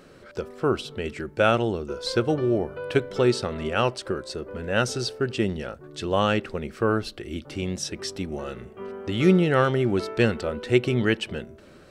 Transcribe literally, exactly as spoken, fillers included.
The first major battle of the Civil War took place on the outskirts of Manassas, Virginia, July twenty-first, eighteen sixty-one. The Union Army was bent on taking Richmond,